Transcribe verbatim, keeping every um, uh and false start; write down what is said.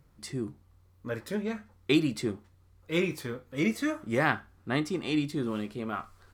Two. ninety-two, yeah. eighty-two. eighty-two. eighty-two? Yeah. nineteen eighty-two is when it came out.